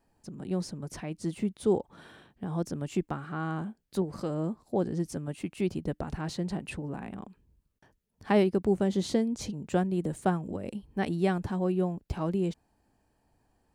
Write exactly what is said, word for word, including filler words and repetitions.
怎么用什么材质去做，然后怎么去把它组合，或者是怎么去具体的把它生产出来哦。还有一个部分是申请专利的范围，那一样它会用条列